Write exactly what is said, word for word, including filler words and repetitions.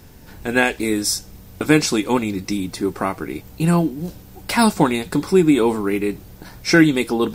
and that is eventually owning a deed to a property. You know, California, completely overrated. Sure, you make a little